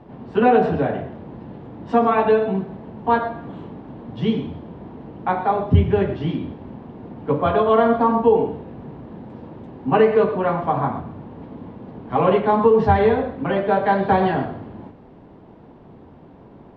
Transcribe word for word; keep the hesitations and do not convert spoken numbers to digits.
Saudara-saudari, sama ada empat G atau tiga G. Kepada orang kampung, mereka kurang faham. Kalau di kampung saya, mereka akan tanya,